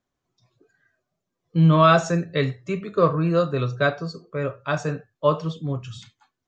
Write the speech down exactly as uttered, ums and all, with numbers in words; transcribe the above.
No hacen el típico ruido de los gatos, pero hacen otros muchos.